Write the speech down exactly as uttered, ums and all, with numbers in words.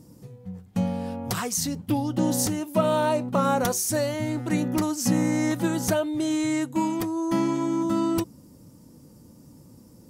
Mas se tudo se vai para sempre, inclusive os amigos,